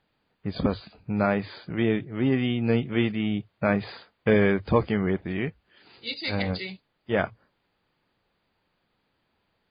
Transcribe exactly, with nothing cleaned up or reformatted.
It was nice, really, really, really nice uh, talking with you. You too, Kenji. Uh, yeah.